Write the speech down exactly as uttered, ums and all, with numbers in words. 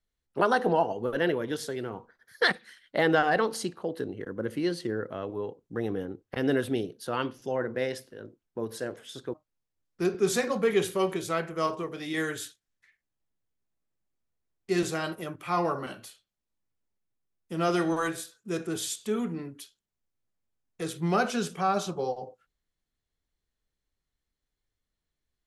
Well, I like them all, but anyway, just so you know. And uh, I don't see Colton here, but if he is here, uh, we'll bring him in. And then there's me. So I'm Florida-based, in both San Francisco. The, the single biggest focus I've developed over the years is on empowerment. In other words, that the student, as much as possible,